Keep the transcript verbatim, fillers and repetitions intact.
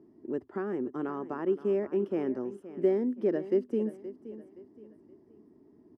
with Prime on all body care and candles. Then get a fifteen